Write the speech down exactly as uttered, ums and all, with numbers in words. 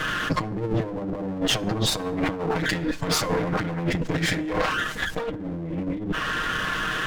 conveniamo andare nel centro storico perché passavo tranquillamente in periferia.